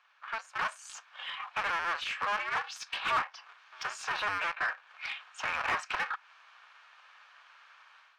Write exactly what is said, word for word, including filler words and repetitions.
Christmas, and Schrodinger's cat decision maker. So you ask it a